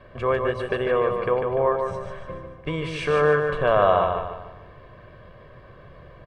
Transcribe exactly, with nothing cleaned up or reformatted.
enjoyed this video of Guild Wars, be sure to